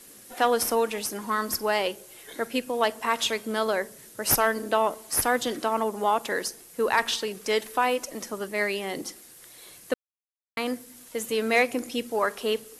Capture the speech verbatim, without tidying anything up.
Fellow soldiers in harm's way were people like Patrick Miller or Sergeant Donald Walters, who actually did fight until the very end. The bottom line is the American people are capable